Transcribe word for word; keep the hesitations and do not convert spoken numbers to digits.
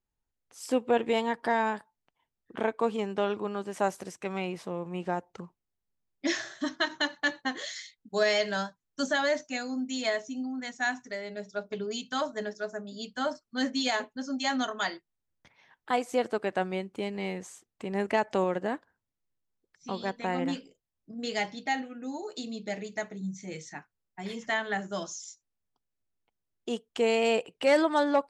Súper bien acá recogiendo algunos desastres que me hizo mi gato. Bueno, tú sabes que un día sin un desastre de nuestros peluditos, de nuestros amiguitos, no es día, no es un día normal. Ay, cierto que también tienes, tienes gato, ¿verdad? O Sí, gata tengo era. mi, mi gatita Lulú y mi perrita Princesa. Ahí están las dos. ¿Y qué, qué es lo más loco